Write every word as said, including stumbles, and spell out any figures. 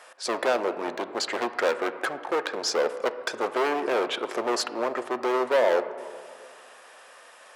So gallantly did Mister Hoopdriver comport himself up to the very edge of the most wonderful day of all.